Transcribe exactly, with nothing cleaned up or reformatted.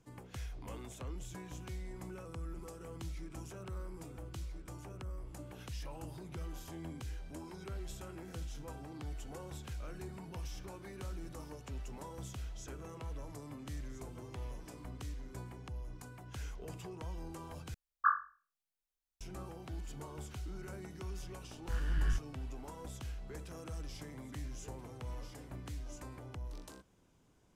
Man sensizliyimlə ölmərəm ki dözərəm. Şahı gəlsin bu ürək səni heç vaxt unutmaz. Əlim başqa bir əli daha tutmaz. Sevən adamın bir yolu var. Otur ağla içinə ovutmaz. Ürək göz yaşlarımızı udmaz. Betər hər şeyin bir sonu var.